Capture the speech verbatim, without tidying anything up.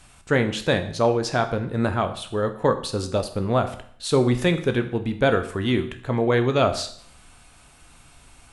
Strange things always happen in the house where a corpse has thus been left, so we think that it will be better for you to come away with us.